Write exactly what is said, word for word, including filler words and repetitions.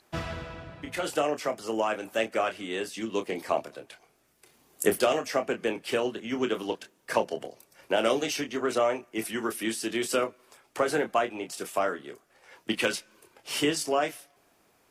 Because Donald Trump is alive, and thank God he is, you look incompetent. If Donald Trump had been killed, you would have looked culpable. Not only should you resign, if you refuse to do so, President Biden needs to fire you. Because his life